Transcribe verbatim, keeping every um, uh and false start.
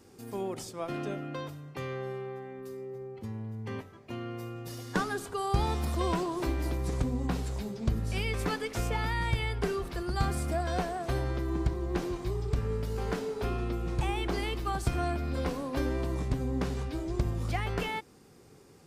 Voor zwakte. Alles komt goed, goed, goed. Iets wat ik zei en droeg de lasten. Eén blik was genoeg, genoeg, genoeg. Jij kent